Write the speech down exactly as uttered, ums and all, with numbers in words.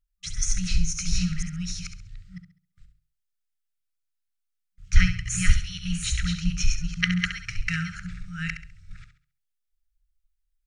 The species to human. Type F E H twenty-two and click go.